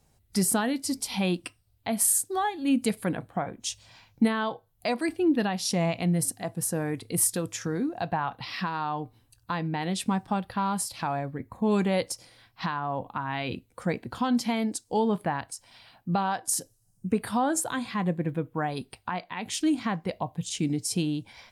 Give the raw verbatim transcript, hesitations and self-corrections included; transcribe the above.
decided to take a slightly different approach. Now, everything that I share in this episode is still true about how I manage my podcast, how I record it, how I create the content, all of that. But because I had a bit of a break, I actually had the opportunity